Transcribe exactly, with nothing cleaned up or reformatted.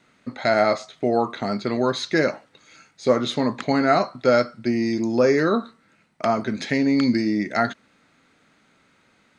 past for content aware scale. So I just want to point out that the layer uh, containing the actual